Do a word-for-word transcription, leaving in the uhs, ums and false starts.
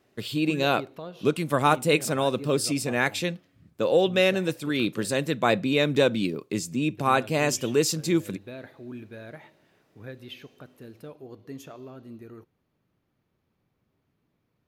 heating up. Looking for hot takes on all the postseason action? The Old Man and the Three, presented by B M W, is the podcast to listen to for the...